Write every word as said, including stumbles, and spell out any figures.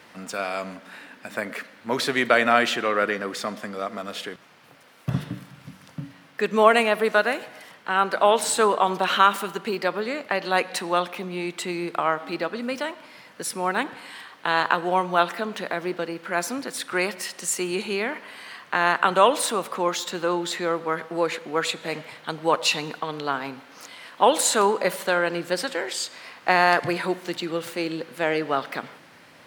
And um, I think most of you by now should already know something of that ministry. Good morning, everybody. And also on behalf of the P W, I'd like to welcome you to our P W meeting this morning. Uh, a warm welcome to everybody present. It's great to see you here. Uh, and also, of course, to those who are wor- wor- worshipping and watching online. Also, if there are any visitors, uh, we hope that you will feel very welcome.